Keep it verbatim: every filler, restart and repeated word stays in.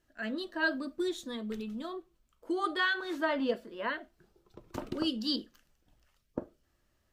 Они как бы пышные были днем. Куда мы залезли, а? Уйди.